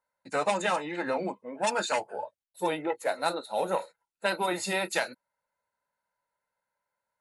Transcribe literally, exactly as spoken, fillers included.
得到这样一个人物同框的效果，做一个简单的调整，再做一些简